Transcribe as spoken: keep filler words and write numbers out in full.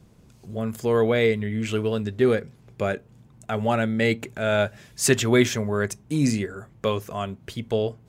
one floor away and you're usually willing to do it. But I want to make a situation where it's easier, both on people